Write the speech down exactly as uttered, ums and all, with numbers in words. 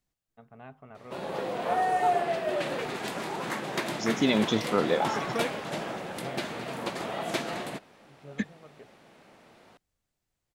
Empanadas con arroz. Usted tiene muchos problemas.